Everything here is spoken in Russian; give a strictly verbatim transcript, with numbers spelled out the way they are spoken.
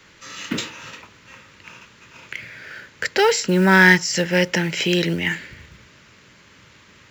кто снимается в этом фильме